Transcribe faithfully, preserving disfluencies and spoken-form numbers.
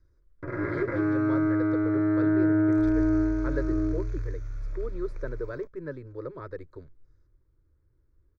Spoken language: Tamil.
ஏடிஎம்மால் நடத்தப்படும் பல்வேறு நிகழ்ச்சிகள் அல்லது போட்டிகளை ஸ்கூ நியூஸ் தனது வலைப்பின்னலின் மூலம் ஆதரிக்கும்.